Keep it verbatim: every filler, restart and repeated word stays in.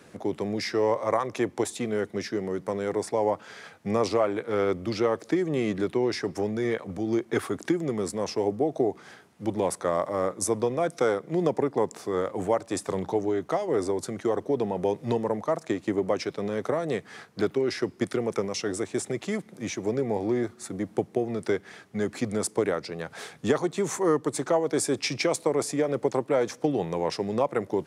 Тому що ранки постійно, як ми чуємо від пана Ярослава, на жаль, дуже активні. І для того, щоб вони були ефективними з нашого боку, будь ласка, задонатьте, ну, наприклад, вартість ранкової кави за оцим ку ар кодом або номером картки, який ви бачите на екрані, для того, щоб підтримати наших захисників і щоб вони могли собі поповнити необхідне спорядження. Я хотів поцікавитися, чи часто росіяни потрапляють в полон на вашому напрямку?